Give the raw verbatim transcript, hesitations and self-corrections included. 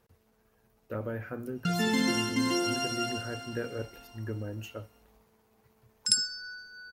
Dabei handelt es sich um die Angelegenheiten der örtlichen Gemeinschaft.